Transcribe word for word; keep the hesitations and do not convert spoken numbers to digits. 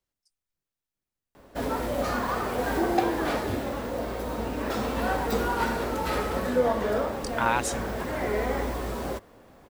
Ah, sim.